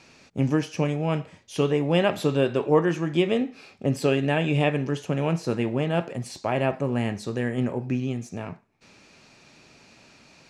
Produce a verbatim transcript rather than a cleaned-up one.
In verse twenty-one, so they went up, so the, the orders were given, and so now you have in verse twenty-one, so they went up and spied out the land, so they're in obedience now.